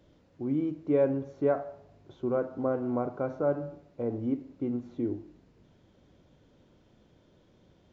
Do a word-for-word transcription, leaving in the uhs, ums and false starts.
Wee Tian Siak Suratman Markasan and Yip Pin Xiu